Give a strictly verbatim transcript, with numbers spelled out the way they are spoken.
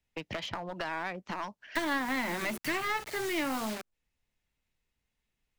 pra achar um lugar e tal. Ah, é, mas caraca, meu.